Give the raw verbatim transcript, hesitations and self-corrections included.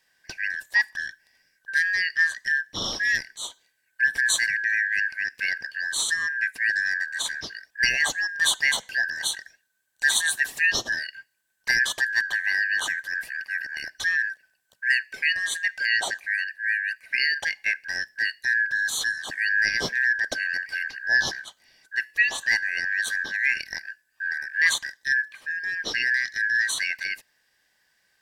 three fifty. Then there is the French, reconsidered their rendering damages some before the end of the century. There is no dismissed producer. This is the first time, thanks to the Terrain Reserve from eleven nineteen, that Prince the Passenger were required to adopt the indices of a national determined contributions. The first ever in recent Terrain, and listed including China and I C D.